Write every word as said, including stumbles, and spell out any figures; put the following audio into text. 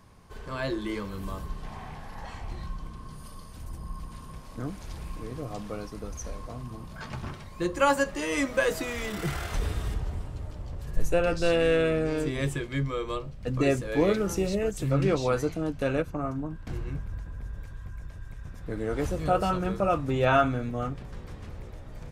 Não é Leon, meu mano. Não? Vedo a brezza da serva. Detrás de ti, imbécil! Essa era de... Sim, esse é mesmo, hermano. É de pueblo, sí es ese. Papi, yo puedo hacer en el teléfono, hermano. Uh-huh. Yo creo que ese está también para las viajes, hermano.